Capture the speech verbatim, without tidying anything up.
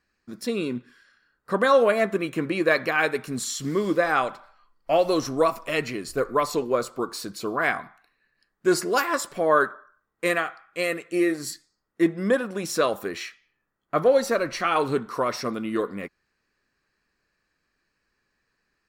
the team, Carmelo Anthony can be that guy that can smooth out all those rough edges that Russell Westbrook sits around. This last part, and I, and is admittedly selfish, I've always had a childhood crush on the New York Knicks.